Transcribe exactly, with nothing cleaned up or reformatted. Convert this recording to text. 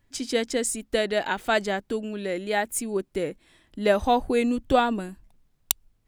Tsitsetse si te ɖe afadzrato ŋu le liatiwo te le Xɔxɔe nutoa me.